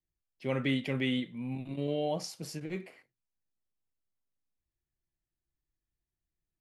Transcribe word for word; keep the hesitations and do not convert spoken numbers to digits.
Do you want to be do you want to be more specific?